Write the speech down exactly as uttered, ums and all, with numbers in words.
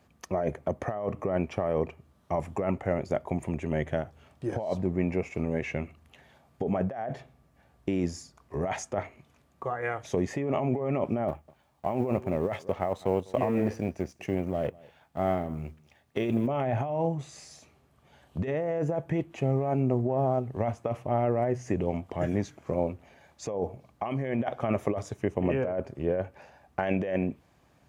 like a proud grandchild of grandparents that come from Jamaica, yes. part of the Windrush generation. But my dad is Rasta. Got ya. So you see, when I'm growing up now, I'm growing up in a Rasta household, so yeah. I'm listening to tunes like, um, in my house, there's a picture on the wall, Rastafari sit on his throne. So I'm hearing that kind of philosophy from my yeah. dad, yeah. And then